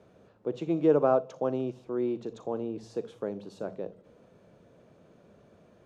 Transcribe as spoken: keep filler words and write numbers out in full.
but you can get about twenty-three to twenty-six frames a second.